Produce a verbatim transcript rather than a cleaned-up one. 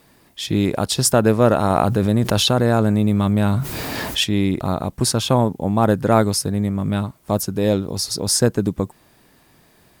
Și acest adevăr a, a devenit așa real în inima mea și a, a pus așa o, o mare dragoste în inima mea față de El, o, o sete după